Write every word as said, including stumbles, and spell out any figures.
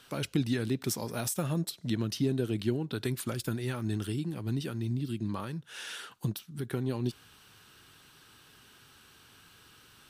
Beispiel, die erlebt es aus erster Hand. Jemand hier in der Region, der denkt vielleicht dann eher an den Regen, aber nicht an den niedrigen Main. Und wir können ja auch nicht